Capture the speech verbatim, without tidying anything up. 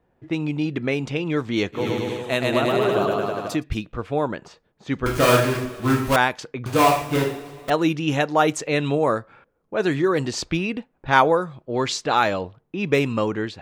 Everything you need to maintain your vehicle and, and level it up to peak performance. Superchargers, roof racks, exhaust kit, L E D headlights, and more. Whether you're into speed, power, or style, eBay Motors